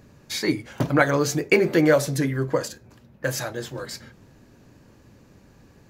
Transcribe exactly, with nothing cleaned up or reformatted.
See, I'm not going to listen to anything else until you request it. That's how this works.